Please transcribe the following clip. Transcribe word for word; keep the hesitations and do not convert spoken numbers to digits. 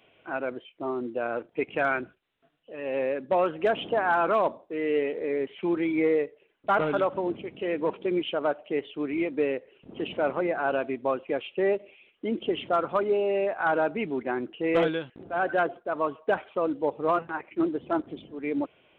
عربستان، در پکن، بازگشت اعراب به سوریه برخلاف اونچه که گفته می شود که سوریه به کشورهای عربی بازگشته، این کشورهای عربی بودند که بله. بعد از دوازده سال بحران اکنون به سمت سوریه